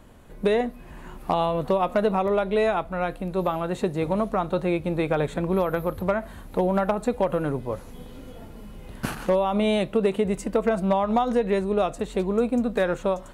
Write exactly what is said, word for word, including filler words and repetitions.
তো আপনাদের ভালো লাগলে আপনারা কিন্তু বাংলাদেশের যে কোনো প্রান্ত থেকে কিন্তু এই কালেকশনগুলো অর্ডার করতে পারেন। তো ওনাটা হচ্ছে কটনের উপর। তো আমি একটু দেখিয়ে দিচ্ছি। তো ফ্রেন্ডস নর্মাল যে ড্রেসগুলো আছে সেগুলোই কিন্তু তেরোশো